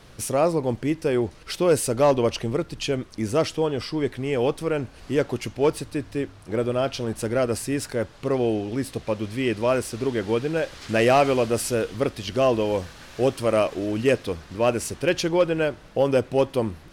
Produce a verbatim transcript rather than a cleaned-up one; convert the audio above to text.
S razlogom pitaju što je sa Galdovačkim vrtićem i zašto on još uvijek nije otvoren, iako ću podsjetiti, gradonačelnica grada Siska je prvo u listopadu dvije tisuće dvadeset druge. godine najavila da se vrtić Galdovo otvara u ljeto dvadeset treće godine, onda je potom